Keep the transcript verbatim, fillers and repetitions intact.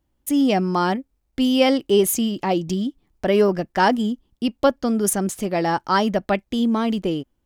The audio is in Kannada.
ಸಿಎಂಆರ್ ಪಿಎಲ್ಎಸಿಐಡಿ ಪ್ರಯೋಗಕ್ಕಾಗಿ ಇಪ್ಪತ್ತೊಂದು ಸಂಸ್ಥೆಗಳ ಆಯ್ದ ಪಟ್ಟಿ ಮಾಡಿದೆ.